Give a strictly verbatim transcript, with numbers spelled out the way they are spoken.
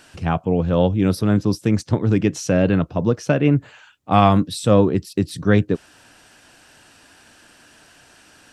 Capitol Hill. You know, sometimes those things don't really get said in a public setting. Um, so it's it's great that